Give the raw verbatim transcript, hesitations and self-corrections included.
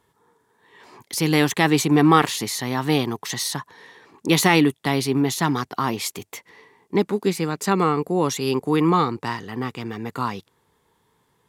Sillä jos kävisimme Marsissa ja Veenuksessa ja säilyttäisimme samat aistit, ne pukisivat samaan kuosiin kuin maan päällä näkemämme kaikki.